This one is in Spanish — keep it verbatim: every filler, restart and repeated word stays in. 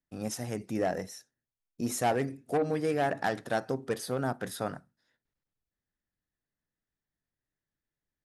en esas entidades y saben cómo llegar al trato persona a persona.